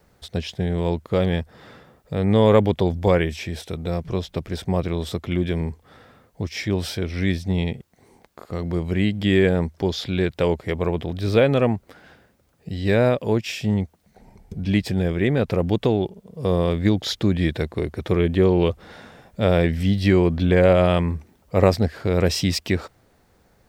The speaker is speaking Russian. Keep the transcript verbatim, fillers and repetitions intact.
с ночными волками, но работал в баре чисто, да, просто присматривался к людям, учился жизни. Как бы в Риге, после того, как я поработал дизайнером, я очень длительное время отработал э, Вилк-студии такой, которая делала э, видео для разных российских